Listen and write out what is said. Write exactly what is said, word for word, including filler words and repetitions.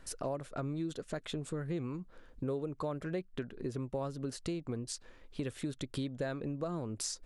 Out of amused affection for him, no one contradicted his impossible statements. He refused to keep them in bounds.